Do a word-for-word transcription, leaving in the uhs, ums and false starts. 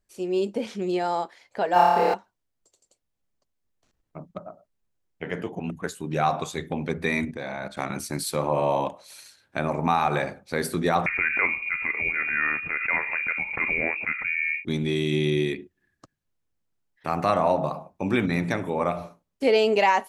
Finite il mio colloquio. Perché tu comunque hai studiato, sei competente, eh, cioè nel senso è normale, sei studiato, quindi tanta roba. Complimenti ancora. Ti ringrazio.